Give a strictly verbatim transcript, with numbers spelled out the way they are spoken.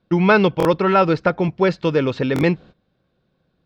El humano, por otro lado, está compuesto de los elementos